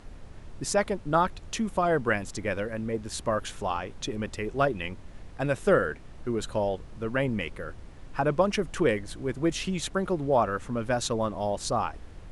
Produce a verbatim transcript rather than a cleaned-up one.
The second knocked two firebrands together and made the sparks fly to imitate lightning, and the third, who was called the Rainmaker, had a bunch of twigs with which he sprinkled water from a vessel on all sides.